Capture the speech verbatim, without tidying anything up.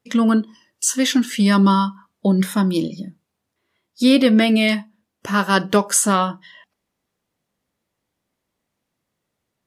Entwicklungen zwischen Firma und Familie. Jede Menge paradoxer